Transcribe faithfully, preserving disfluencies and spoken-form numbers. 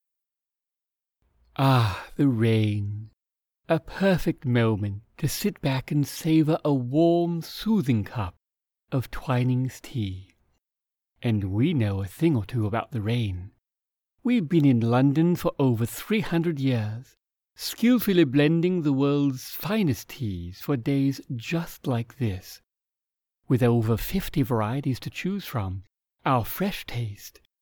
Ah, the rain. A perfect moment to sit back and savor a warm, soothing cup of Twinings tea. And we know a thing or two about the rain. We've been in London for over three hundred years, skillfully blending the world's finest teas for days just like this. With over fifty varieties to choose from, our fresh taste,